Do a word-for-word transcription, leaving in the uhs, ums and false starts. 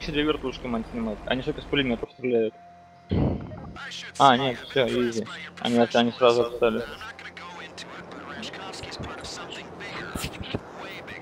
Две вертушки мать снимать. Они что-то из пулеметов стреляют. А, нет, все, изи. Они, они сразу отстали.